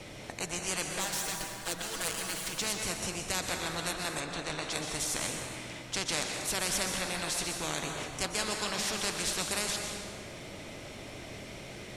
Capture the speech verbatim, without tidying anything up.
e di dire basta ad una inefficiente attività per l'ammodernamento della gente sei. Gegè, sarai sempre nei nostri cuori. Ti abbiamo conosciuto e visto crescere